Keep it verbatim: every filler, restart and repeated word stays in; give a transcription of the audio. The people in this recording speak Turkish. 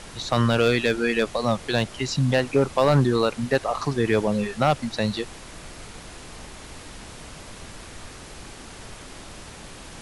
İnsanlara öyle böyle falan filan, kesin gel gör falan diyorlar. Millet akıl veriyor bana öyle. Ne yapayım sence?